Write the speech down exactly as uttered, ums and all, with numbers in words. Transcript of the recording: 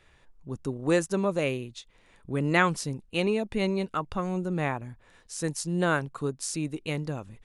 with the wisdom of age, renouncing any opinion upon the matter, since none could see the end of it.